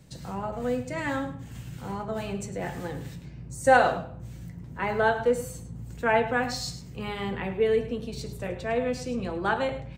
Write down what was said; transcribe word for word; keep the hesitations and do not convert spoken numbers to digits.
all the way down, all the way into that lymph. So I love this dry brush, and I really think you should start dry brushing. You'll love it.